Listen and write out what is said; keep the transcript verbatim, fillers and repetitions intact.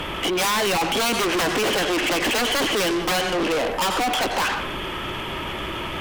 Signal ayant bien développé ce réflexe-là, ça c'est une bonne nouvelle. En contrepartie,